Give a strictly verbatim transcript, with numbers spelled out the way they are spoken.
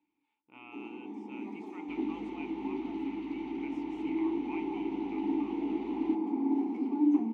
Uh, it's uh, deesprime dot com slash blog. S C R Y E dot com.